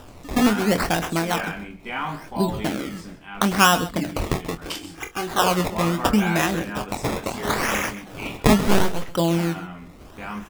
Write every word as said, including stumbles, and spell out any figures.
I'm gonna do this first, man. Yeah, I mean, down quality makes an absolute difference. And how this going to be managed. Now the Senate here is eight. Um, down